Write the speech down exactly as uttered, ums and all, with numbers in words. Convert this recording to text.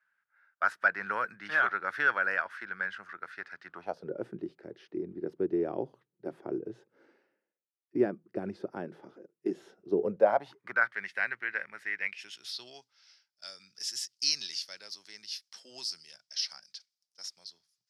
Was bei den Leuten, die ich ja. fotografiere, weil er ja auch viele Menschen fotografiert hat, die durchaus in der Öffentlichkeit stehen, wie das bei dir ja auch der Fall ist, ja, gar nicht so einfach ist. So, und da habe ich gedacht, wenn ich deine Bilder immer sehe, denke ich, es ist so, ähm, es ist ähnlich, weil da so wenig Pose mir erscheint. Das mal so